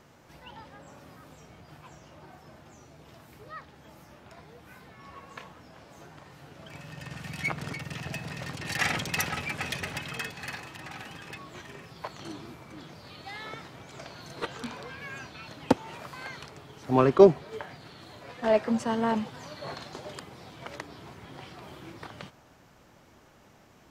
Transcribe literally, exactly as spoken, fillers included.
Assalamualaikum. Waalaikumsalam.